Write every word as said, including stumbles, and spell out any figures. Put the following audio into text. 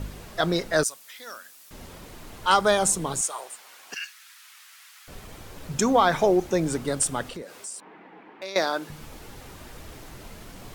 I mean, as a parent, I've asked myself, do I hold things against my kids? And